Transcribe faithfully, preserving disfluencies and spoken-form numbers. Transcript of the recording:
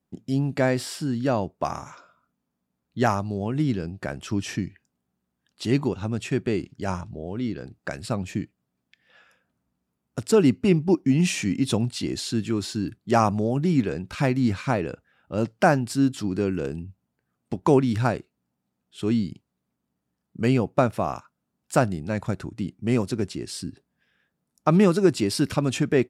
你应该是要把亚摩利人赶出去，结果他们却被亚摩利人赶上去。这里并不允许一种解释，就是亚摩利人太厉害了，而但支族的人不够厉害，所以没有办法占领那块土地，没有这个解释啊，没有这个解释，他们却被